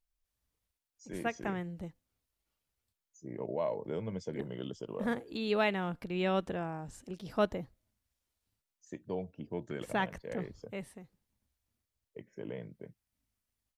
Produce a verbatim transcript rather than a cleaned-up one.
Sí, sí, Exactamente. sí, oh, wow, ¿de dónde me salió Miguel de Cervantes? Y bueno, escribió otras, El Quijote. Sí, Don Quijote de la Mancha, Exacto, esa. ese. Excelente.